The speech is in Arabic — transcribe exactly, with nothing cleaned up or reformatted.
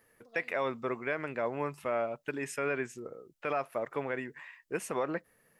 التك او البروجرامنج عموما، فطلع السالاريز طلع في ارقام غريبه. لسه بقول لك